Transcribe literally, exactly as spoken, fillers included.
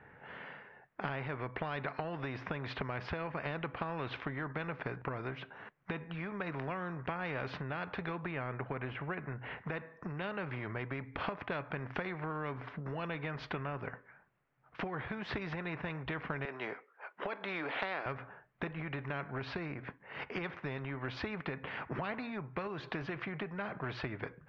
I have applied all these things to myself and Apollos for your benefit, brothers, that you may learn by us not to go beyond what is written, that none of you may be puffed up in favor of one against another. For who sees anything different in you? What do you have that you did not receive? If then you received it, why do you boast as if you did not receive it?